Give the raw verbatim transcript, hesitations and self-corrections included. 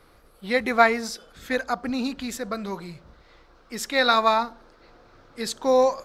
ये डिवाइस फिर अपनी ही की से बंद होगी। इसके अलावा इसको